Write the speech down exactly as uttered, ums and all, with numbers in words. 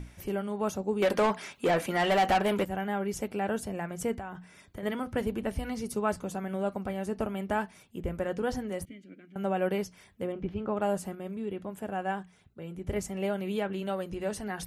cielo nuboso cubierto y al final de la tarde empezarán a abrirse claros en la meseta. Tendremos precipitaciones y chubascos a menudo acompañados de tormenta y temperaturas en descenso, alcanzando valores de veinticinco grados en Bembibre y Ponferrada, veintitrés en León y Villablino, veintidós en Asturias.